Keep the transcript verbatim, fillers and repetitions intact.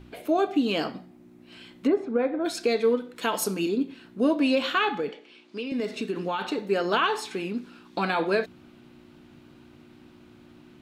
At four p m This regular scheduled council meeting will be a hybrid, meaning that you can watch it via live stream on our website.